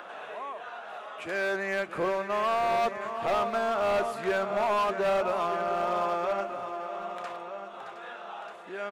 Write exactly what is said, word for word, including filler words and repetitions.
چهل کرونات همه از یه مادرن، یه